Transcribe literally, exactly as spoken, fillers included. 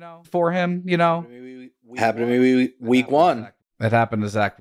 for him, you know. Happened to me week one. It happened to Zach